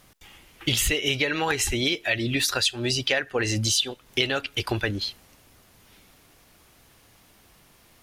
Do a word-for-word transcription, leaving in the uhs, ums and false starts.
Il s'est également essayé à l'illustration musicale pour les éditions Enoch et Cie.